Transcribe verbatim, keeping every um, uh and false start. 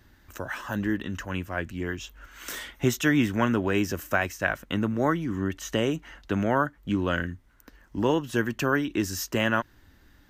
for one hundred twenty-five years. History is one of the ways of Flagstaff, and the more you stay, the more you learn. Lowell Observatory is a standout